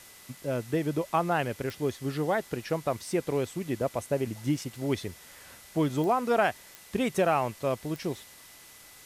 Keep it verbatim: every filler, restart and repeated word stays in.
э, Дэвиду Анаме пришлось выживать. Причем там все трое судей, да, поставили десять восемь в пользу Ландвера. Третий раунд э, получился